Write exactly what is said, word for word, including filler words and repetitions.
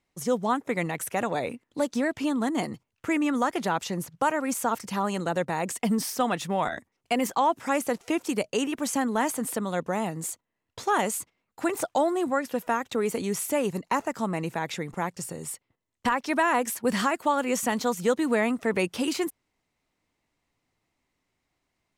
you'll want for your next getaway, like European linen, premium luggage options, buttery soft Italian leather bags, and so much more. And is all priced at fifty to eighty percent less than similar brands. Plus, Quince only works with factories that use safe and ethical manufacturing practices. Pack your bags with high-quality essentials you'll be wearing for vacations.